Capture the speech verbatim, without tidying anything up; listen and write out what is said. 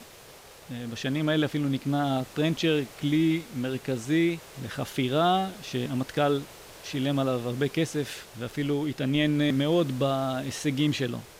בשנים האלה אפילו נקנה טרנצ'ר, כלי מרכזי לחפירה, שהמטכ"ל שילם עליו הרבה כסף ואפילו התעניין מאוד בהישגים שלו.